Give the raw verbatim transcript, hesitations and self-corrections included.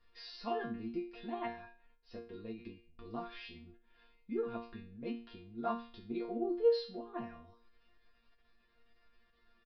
"Solemnly declare," said the lady, blushing, "you have been making love to me all this while."